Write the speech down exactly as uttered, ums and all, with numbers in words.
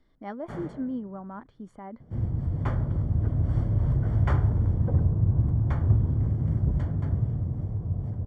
"Now listen to me, Wilmot," he said.